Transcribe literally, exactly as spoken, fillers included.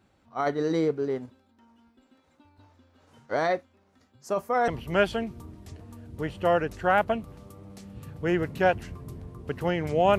or the labeling, right? So first, missing, we started trapping. We would catch between one